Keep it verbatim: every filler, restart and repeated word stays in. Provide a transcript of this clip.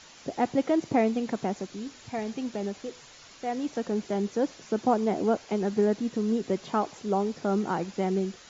The applicant's parenting capacity, parenting benefits, family circumstances, support network, and ability to meet the child's long term are examined.